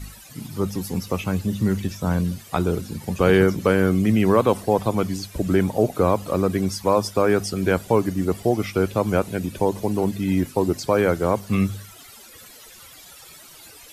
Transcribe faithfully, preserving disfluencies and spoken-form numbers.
wird es uns wahrscheinlich nicht möglich sein, alle Synchronsprecher. Bei, bei Mimi Rutherford haben wir dieses Problem auch gehabt, allerdings war es da jetzt in der Folge, die wir vorgestellt haben, wir hatten ja die Talkrunde und die Folge zwei ja gehabt, hm.